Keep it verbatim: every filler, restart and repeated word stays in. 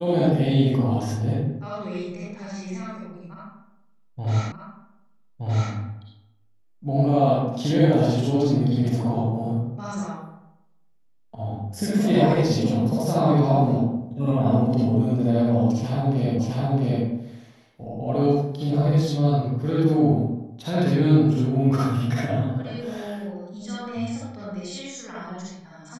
그러면 A인 것 같은데? 나도 A인데 다시 생각해보니까 어, 어. 뭔가 기회가 다시 주어진 느낌이 들 것 같고, 맞아. 어, 슬프게 하겠지. 좀 속상하기도 하고, 막, 물론 아무것도 모르는데 내가 이걸 어떻게 하는 게, 어떻게 하는 게 어, 어렵긴 하겠지만, 그래도 잘 되면 좋은 거니까. 그리고 이전에 했었던 내 실수를 안 할 수 있다는